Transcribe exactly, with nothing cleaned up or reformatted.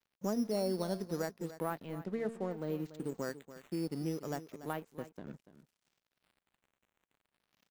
One day, one of the directors brought in three or four ladies to the work to see the new electric light system.